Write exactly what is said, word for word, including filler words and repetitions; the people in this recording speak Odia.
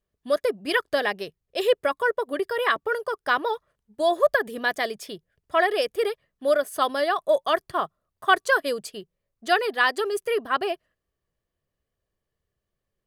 ମୋତେ ବିରକ୍ତ ଲାଗେ, ଏହି ପ୍ରକଳ୍ପଗୁଡ଼ିକରେ ଆପଣଙ୍କ କାମ ବହୁତ ଧିମା ଚାଲିଛି, ଫଳରେ ଏଥିରେ ମୋର ସମୟ ଓ ଅର୍ଥ ଖର୍ଚ୍ଚ ହେଉଛି। ଜଣେ ରାଜମିସ୍ତ୍ରୀ ଭାବେ